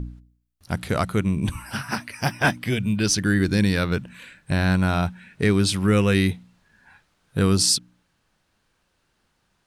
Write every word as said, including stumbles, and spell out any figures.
I, cu- I couldn't I couldn't disagree with any of it. And uh, it was really, it was